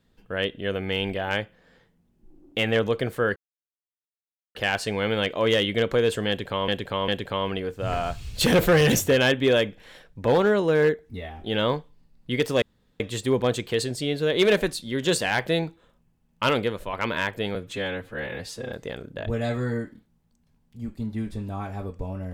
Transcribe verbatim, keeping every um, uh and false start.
right? You're the main guy. And they're looking for casting women like, oh yeah, you're going to play this romantic, com- romantic, com- romantic comedy with uh, Jennifer Aniston. I'd be like, boner alert. Yeah. You know? You get to like, like just do a bunch of kissing scenes with her. Even if it's, you're just acting, I don't give a fuck. I'm acting with Jennifer Aniston at the end of the day. Whatever you can do to not have a boner